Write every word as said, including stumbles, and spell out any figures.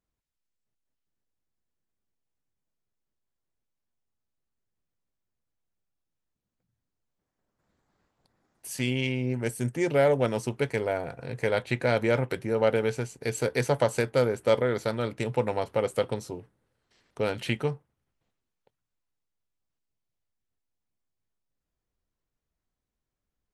Sí, me sentí raro. Bueno, supe que la, que la chica había repetido varias veces esa, esa faceta de estar regresando en el tiempo nomás para estar con su, con el chico.